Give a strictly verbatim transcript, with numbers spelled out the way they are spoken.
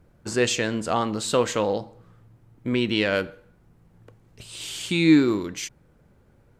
positions on the social media huge